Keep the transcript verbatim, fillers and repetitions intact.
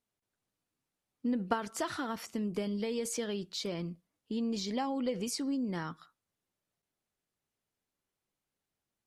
Nebberttex ɣef temda n layas i ɣ-yeččan, yennejla ula d iswi-nneɣ.